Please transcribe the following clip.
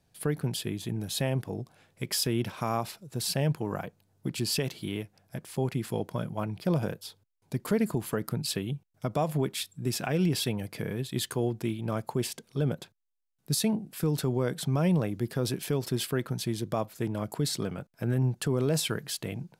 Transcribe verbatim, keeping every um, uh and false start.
frequencies in the sample exceed half the sample rate, which is set here at forty-four point one kilohertz. The critical frequency above which this aliasing occurs is called the Nyquist limit. The sync filter works mainly because it filters frequencies above the Nyquist limit, and then to a lesser extent